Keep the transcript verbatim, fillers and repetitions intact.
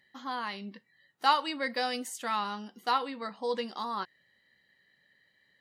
behind. Thought we were going strong, thought we were holding on.